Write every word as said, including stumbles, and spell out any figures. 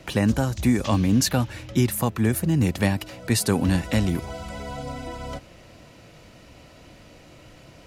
planter, dyr og mennesker i et forbløffende netværk bestående af liv.